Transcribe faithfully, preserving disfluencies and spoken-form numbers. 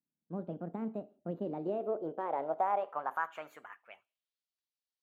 Molto importante poiché l'allievo impara a nuotare con la faccia in subacquea.